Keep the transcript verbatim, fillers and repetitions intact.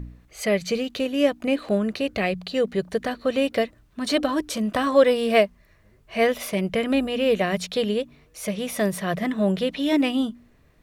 Surgery के लिए अपने खून के टाइप की उपयुक्तता को लेकर मुझे बहुत चिंता हो रही है। हेल्थ सेंटर में मेरे इलाज के लिए सही संसाधन होंगे भी या नहीं?